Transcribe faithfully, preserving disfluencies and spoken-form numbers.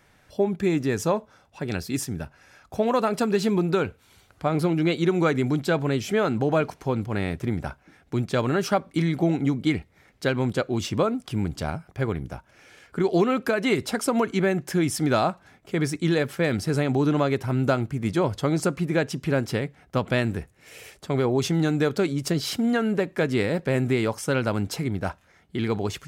홈페이지에서 확인할 수 있습니다. 콩으로 당첨되신 분들 방송 중에 이름과 아이디 문자 보내주시면 모바일 쿠폰 보내드립니다. 문자 번호는 샵 일공육일, 짧은 문자 오십 원, 긴 문자 백 원입니다. 그리고 오늘까지 책 선물 이벤트 있습니다. 케이비에스 일 에프엠 세상의 모든 음악의 담당 피디죠. 정윤서 피디가 집필한 책 더 밴드. 천구백오십 년대부터 이천십 년대까지의 밴드의 역사를 담은 책입니다. 읽어보고 싶으신